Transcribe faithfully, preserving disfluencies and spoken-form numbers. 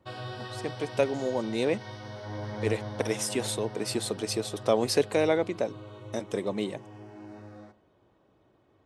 Siempre está como con nieve, pero es precioso, precioso, precioso. Está muy cerca de la capital, entre comillas.